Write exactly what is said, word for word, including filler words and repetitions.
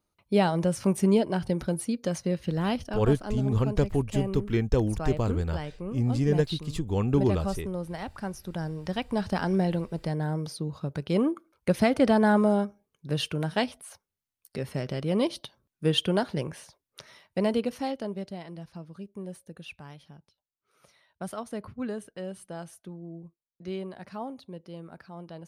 Ja, und das funktioniert nach dem Prinzip, dass wir vielleicht auch পরের aus তিন anderem ঘন্টা Kontext পর্যন্ত kennen. প্লেনটা উঠতে পারবে Zweiten, না liken und ইঞ্জিনে নাকি matchen. কিছু Mit গন্ডগোল der আছে kostenlosen App kannst du dann direkt nach der Anmeldung mit der Namenssuche beginnen. Gefällt dir der Name? Wischst du nach rechts. Gefällt er dir nicht? Wischst du nach links. Wenn er dir gefällt, dann wird er in der Favoritenliste gespeichert. Was auch sehr cool ist, ist, dass du den Account mit dem Account deines